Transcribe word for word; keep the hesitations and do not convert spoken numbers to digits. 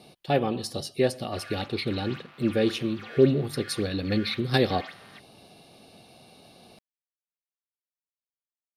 Taiwan ist das erste asiatische Land, in welchem homosexuelle Menschen heiraten.